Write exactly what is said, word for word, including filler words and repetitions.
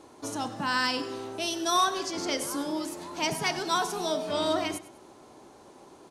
Só Pai, em nome de Jesus, recebe o nosso louvor, recebe